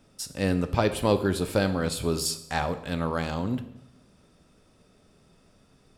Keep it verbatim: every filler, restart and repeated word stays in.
and the Pipe Smokers Ephemeris was out and around.